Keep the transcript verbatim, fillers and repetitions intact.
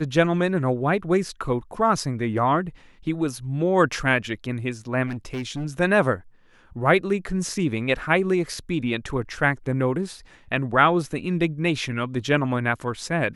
The gentleman in a white waistcoat crossing the yard, he was more tragic in his lamentations than ever, rightly conceiving it highly expedient to attract the notice and rouse the indignation of the gentleman aforesaid.